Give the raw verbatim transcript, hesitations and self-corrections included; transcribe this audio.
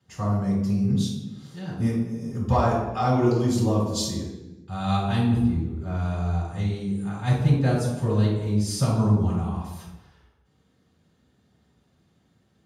trying to make teams. Yeah. It, but I would at least love to see it. Uh, I'm with you. Uh, I I think that's for like a summer one-off.